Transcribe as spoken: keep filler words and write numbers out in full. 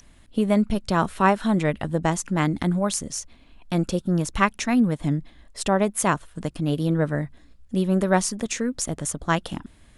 He then picked out five hundred of the best men and horses, and taking his pack train with him, started south for the Canadian River, leaving the rest of the troops at the supply camp.